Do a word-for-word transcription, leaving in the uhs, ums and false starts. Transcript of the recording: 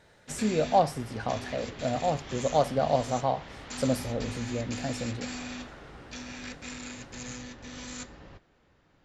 四月二十几号才有，呃，二，比如说二十一号、二十号，什么时候有时间？你看行不行？